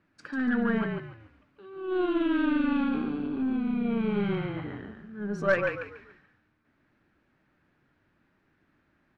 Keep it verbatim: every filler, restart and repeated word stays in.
It's kind of went. It was like.